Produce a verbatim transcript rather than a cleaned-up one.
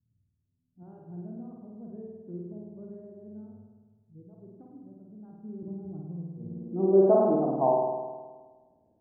à, thành ra nó không có thể tự convert để nó để nó bị sống ở trong cái nature của nó mà thôi, nó mới sống được phần hồn.